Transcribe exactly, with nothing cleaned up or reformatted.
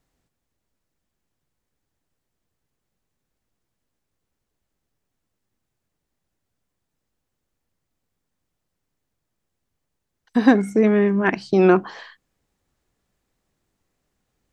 Sí, me imagino.